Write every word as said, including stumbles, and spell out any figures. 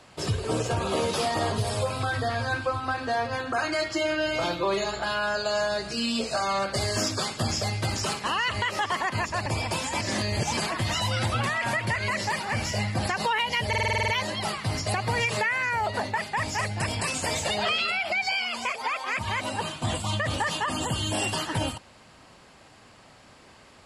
Pemandangan-pemandangan banyak cewek goyang ala G R S. Sapuhin natin! Sapuhin daw!